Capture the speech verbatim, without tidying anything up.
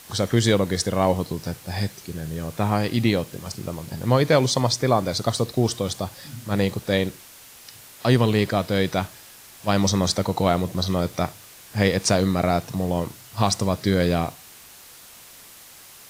kun sä fysiologisesti rauhoitut, että hetkinen, joo, tämähän on idioottimasti, mitä mä oon tehnyt. Mä oon itse ollut samassa tilanteessa. kaksituhattakuusitoista mä niin kuin tein aivan liikaa töitä. Vaimo sanoi sitä koko ajan, mutta mä sanoin, että hei, et sä ymmärrä, että mulla on haastava työ ja